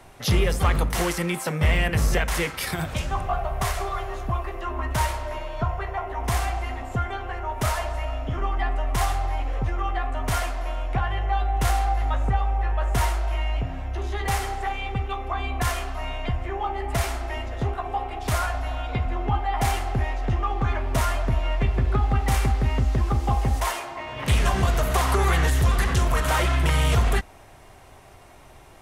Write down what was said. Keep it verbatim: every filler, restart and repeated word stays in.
G is like a poison, needs some antiseptic. Ain't no motherfucker in this world could do it like me. Open up your eyes and insert a little rising. You don't have to love me, you don't have to like me. Got enough love in myself and my psyche. You should have the same in your brain nightly. If you wanna taste, bitch, you can fucking try me. If you wanna hate, bitch, you know where to find me. And if you're going ape, bitch, you can fucking fight me. Ain't no motherfucker in this world could do it like me. Open